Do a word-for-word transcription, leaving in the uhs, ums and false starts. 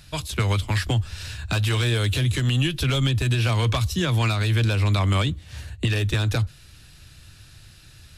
Le retranchement a duré quelques minutes. L'homme était déjà reparti avant l'arrivée de la gendarmerie. Il a été interpellé.